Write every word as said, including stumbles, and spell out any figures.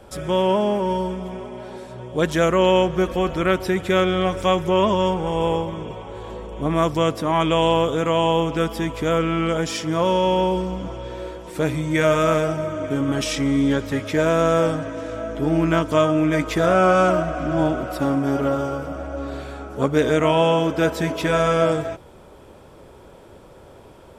وجرى بقدرتك القضاء ومضت على إرادتك الأشياء فهي بمشيتك دون قولك مؤتمرة وبإرادتك